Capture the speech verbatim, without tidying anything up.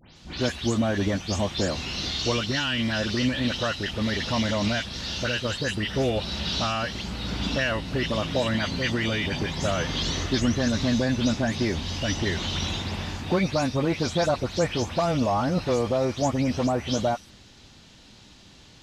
that were made against the hostile. Well, again, uh, it would be inappropriate for me to comment on that, but as I said before, uh, our people are following up every lead at this stage. Superintendent Ken Benjamin, thank you. Thank you. Queensland Police have set up a special phone line for those wanting information about